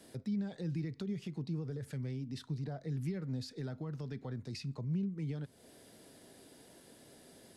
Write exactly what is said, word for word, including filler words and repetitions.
Latina, el directorio ejecutivo del F M I discutirá el viernes el acuerdo de cuarenta y cinco mil millones